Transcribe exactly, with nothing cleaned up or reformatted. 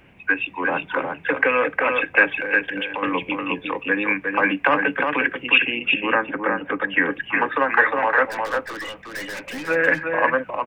de siguranță, că, că acestea, acestea principalul obiectiv, să oferim calitate pe pârghii și siguranță pentru pârghiuri. În măsura în care am avea legături negative, avem